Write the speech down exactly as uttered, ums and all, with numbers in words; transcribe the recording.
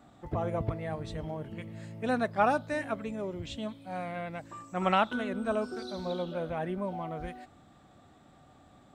பாதுகாப்பு பணியாக விஷயமும் இருக்குது. இதில் இந்த கராத்தே அப்படிங்கிற ஒரு விஷயம் நம்ம நாட்டில் எந்த அளவுக்கு முதல்ல வந்து அது அறிமுகமானது,